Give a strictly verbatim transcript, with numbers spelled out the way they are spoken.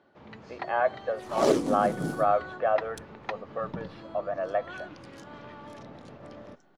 The Act does not apply to crowds gathered for the purpose of an election.